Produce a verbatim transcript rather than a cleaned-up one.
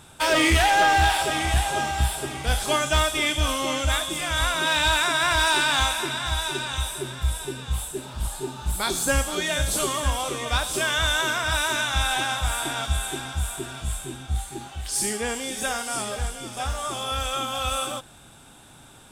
به خدا دیوونتیم مست بوی تربتم سینه میزنم